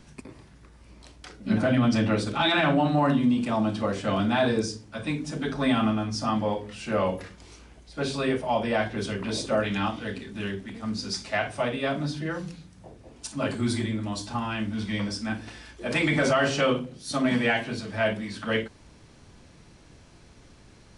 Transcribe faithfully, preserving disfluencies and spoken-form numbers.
If anyone's interested. I'm going to add one more unique element to our show, and that is, I think typically on an ensemble show, especially if all the actors are just starting out, there, there becomes this catfighty atmosphere. Like who's getting the most time, who's getting this and that. I think because our show, so many of the actors have had these great